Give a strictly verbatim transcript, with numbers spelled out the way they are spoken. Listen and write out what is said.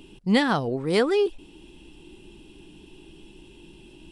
No, really?